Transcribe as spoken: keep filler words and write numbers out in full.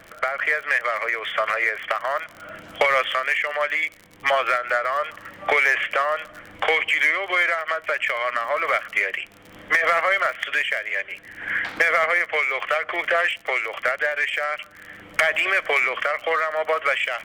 برخی از محورهای استانهای اصفهان، خراسان شمالی، مازندران، گلستان، کوهگیلویه و بویراحمد و چهارمحال و بختیاری. محورهای مسعود شریعتی، محورهای پلدختر کوهدشت، پلدختر دره شهر، قدیم پلدختر خرم‌آباد و شهر